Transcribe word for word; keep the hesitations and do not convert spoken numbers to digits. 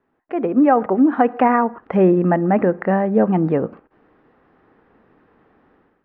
cái điểm vô cũng hơi cao thì mình mới được uh, vô ngành dược.